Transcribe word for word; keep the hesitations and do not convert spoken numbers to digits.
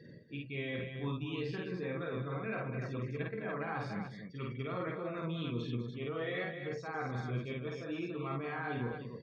y que pudiese entenderlo de otra manera, porque si lo que quiero es que me abracen, si lo que quiero es hablar con un amigo, si lo que quiero es besarme, si lo que quiero es salir y tomarme algo,